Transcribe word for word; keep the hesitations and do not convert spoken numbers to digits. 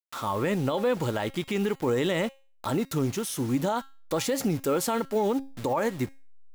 हांवें नवें भलायकी केंद्र पळयलें आनी थंयच्यो सुविधा तशेंच नितळसाण पळोवन दोळे दिप